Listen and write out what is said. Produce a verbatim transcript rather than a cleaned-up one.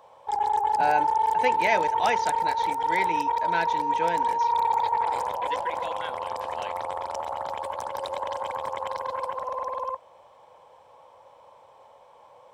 Um, I think, yeah, with ice I can actually really imagine enjoying this. Is it pretty cold now, though? Like...